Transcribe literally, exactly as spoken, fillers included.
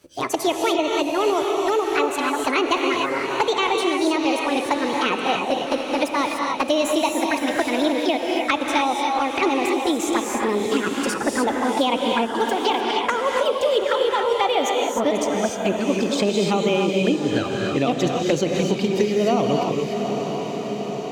Yeah, so to your point, the, the normal, normal, I won't say normal, because I'm definitely not normal, but the average human being out there is going to click on the ad. They're, they're, they're just, uh, they just see that for the person they click on. I mean, even here, I could tell our family members, some things stop clicking on the ad. Just click on the organic article. What's organic? Oh, what are you doing? How do you know what that is? Well, it's, and people keep changing how they link with them. You know, just because like people keep figuring it out. Okay.